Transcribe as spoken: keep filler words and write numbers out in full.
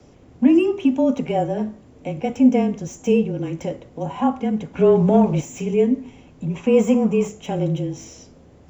Bringing people together and getting them to stay united will help them to grow more resilient in facing these challenges.